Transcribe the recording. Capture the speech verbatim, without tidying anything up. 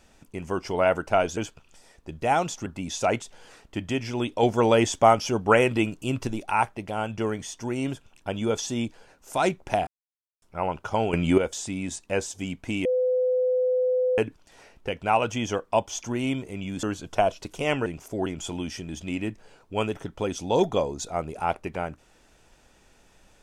In virtual advertising, the downstream these sites to digitally overlay sponsor branding into the octagon during streams on U F C Fight Pass. Alan Cohen, U F C's S V P, technologies are upstream and users attached to camera. forty solution is needed, one that could place logos on the octagon.